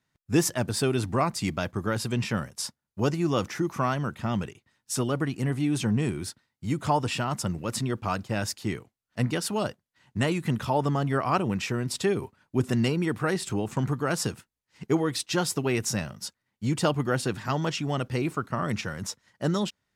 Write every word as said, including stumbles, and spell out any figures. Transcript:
This episode is brought to you by Progressive Insurance. Whether you love true crime or comedy, celebrity interviews or news, you call the shots on what's in your podcast queue. And guess what? Now you can call them on your auto insurance too with the Name Your Price tool from Progressive. It works just the way it sounds. You tell Progressive how much you want to pay for car insurance, and they'll